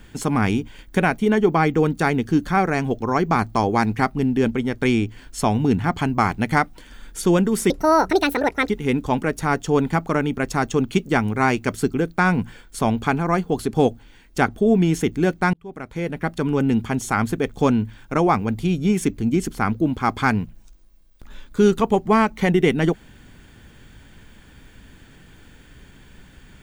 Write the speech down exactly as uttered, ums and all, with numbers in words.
สมัยขณะที่นโยบายโดนใจเนี่ยคือค่าแรงหกร้อยบาทต่อวันครับเงินเดือนปริญญาตรี สองหมื่นห้าพัน บาทนะครับสวนดุสิตเขามีการสำรวจความคิดเห็นของประชาชนครับกรณีประชาชนคิดอย่างไรกับศึกเลือกตั้งสองพันห้าร้อยหกสิบหกจากผู้มีสิทธิ์เลือกตั้งทั่วประเทศนะครับจำนวน หนึ่งพันสามสิบเอ็ด คนระหว่างวันที่ ยี่สิบถึงยี่สิบสาม กุมภาพันธ์คือเขาพบว่าแคนดิเดตนายก